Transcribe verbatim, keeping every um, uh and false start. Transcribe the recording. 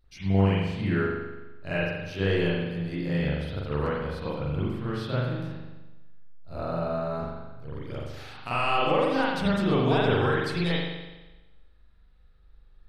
join here at J M in the A M. Just have to write myself a note for a second. Uh, there we go. Uh, what do we got in terms of the weather? We're at T N A.